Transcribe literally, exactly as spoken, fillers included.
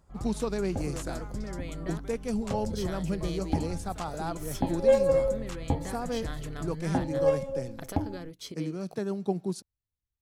Curso de belleza. Usted que es un hombre y una mujer de Dios que lee esa palabra, escudriña, sabe lo que es el libro de Esther. El libro de Esther es un concurso